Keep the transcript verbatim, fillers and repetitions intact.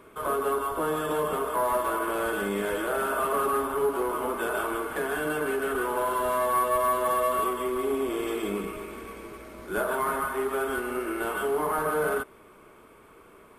لأعذبنه عذابا